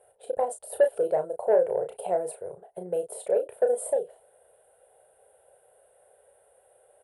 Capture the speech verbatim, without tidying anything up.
She passed swiftly down the corridor to Kara's room and made straight for the safe.